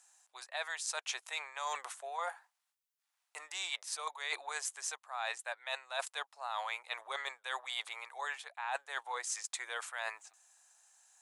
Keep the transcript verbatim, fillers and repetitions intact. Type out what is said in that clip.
Was ever such a thing known before? Indeed, so great was the surprise that men left their plowing and women their weaving in order to add their voices to their friends.